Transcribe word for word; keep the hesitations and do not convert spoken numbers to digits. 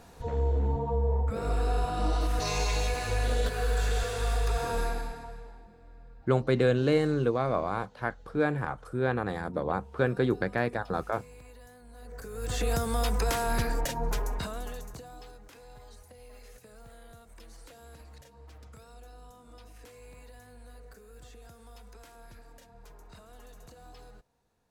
ลงไปเดินเล่นหรือว่าแบบว่าทักเพื่อนหาเพื่อนอะไรครับแบบว่าเพื่อนก็อยู่ใกล้ๆกันแล้วก็